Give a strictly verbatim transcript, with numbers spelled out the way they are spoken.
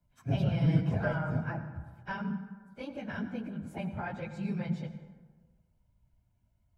And um, I, I'm thinking, I'm thinking of the same projects you mentioned.